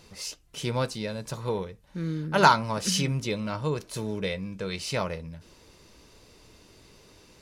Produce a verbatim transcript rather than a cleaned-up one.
气毛质安尼足好诶。嗯。啊，人吼、喔、心情若好，自然就会少年啦。